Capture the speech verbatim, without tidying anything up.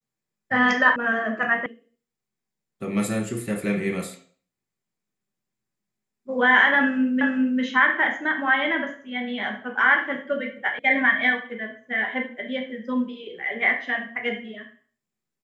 آه لا ما تابعتش. طب مثلا شفت افلام ايه مثلا؟ هو انا م- مش عارفه اسماء معينه، بس يعني ببقى عارفه التوبيك بتاع بيتكلم عن ايه وكده، بس احب ليا في الزومبي، الاكشن، الحاجات دي يعني.